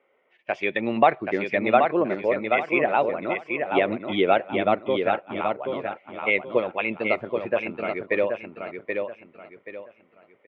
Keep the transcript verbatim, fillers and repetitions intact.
O sea, si yo tengo un barco y quiero enseñar mi barco, lo mejor es ir al agua, ¿no? Y llevar, llevar, llevar, llevar, con lo cual intento hacer cositas en radio, pero, pero,